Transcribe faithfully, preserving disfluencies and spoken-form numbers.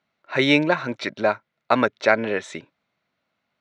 ꯍꯌꯦꯡꯂ ꯍꯪꯆꯤꯠꯂ ꯑꯃ ꯆꯥꯟꯅꯔꯁꯤ꯫